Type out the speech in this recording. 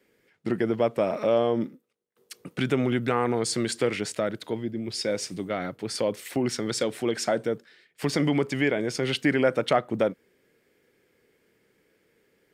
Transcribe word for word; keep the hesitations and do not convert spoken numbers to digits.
druga debata. Um, pridem v Ljubljano, sem iztrže stari, tako vidim vse se dogaja, posod, ful sem vesel, ful excited, ful sem bil motiviran, jaz sem že štiri leta čakal, da